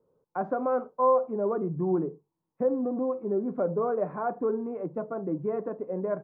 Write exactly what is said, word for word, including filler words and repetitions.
asaman o ina waɗi duule, henndu ndu ina wifa doole haa tolni e capanɗe jeetate e nder